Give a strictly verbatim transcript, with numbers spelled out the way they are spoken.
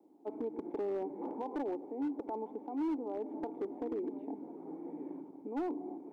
Вот некоторые вопросы, потому что со мной называется портрет царевича. Ну,